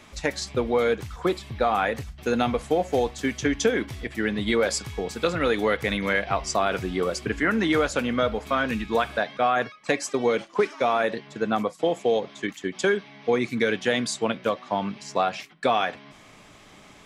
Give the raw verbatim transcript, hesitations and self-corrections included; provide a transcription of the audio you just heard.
text the word quit guide to the number four four two two two if you're in the U S, of course. It doesn't really work anywhere outside of the U S, but if you're in the U S on your mobile phone and you'd like that guide, text the word quit guide to the number four four two two two, or you can go to james swanwick dot com slash guide.